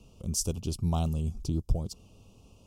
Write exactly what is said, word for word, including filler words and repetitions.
instead of just mindly to your points.